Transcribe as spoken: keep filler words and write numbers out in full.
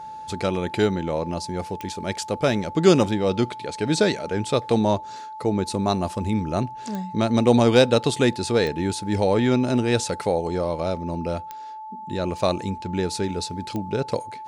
så kallade kömiljarderna som vi har fått liksom extra pengar på grund av att vi var duktiga, ska vi säga. Det är ju inte så att de har kommit som manna från himlen. Men, men de har ju räddat oss lite, så är det ju. Så vi har ju en, en resa kvar att göra, även om det i alla fall inte blev så illa som vi trodde ett tag.